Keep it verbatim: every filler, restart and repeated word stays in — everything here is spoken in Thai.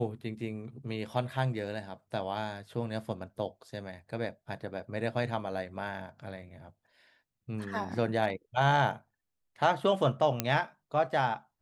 โอ้จริงๆมีค่อนข้างเยอะเลยครับแต่ว่าช่วงเนี้ยฝนมันตกใช่ไหมก็แบบอาจจะแบบไม่ได้ค่อยทำอะไรมากอะไรอย่างเงี้ยครับอืมส่วนค่ะใหญ่ถ้าถ้าช่วงฝนตกเนี้ยก็จะ